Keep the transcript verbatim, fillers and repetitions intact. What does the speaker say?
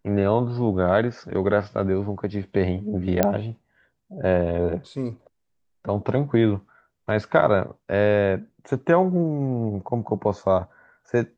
em nenhum dos lugares. Eu, graças a Deus, nunca tive perrengue em viagem. Sim. Então, tranquilo. Mas, cara, é, você tem algum. Como que eu posso falar? Você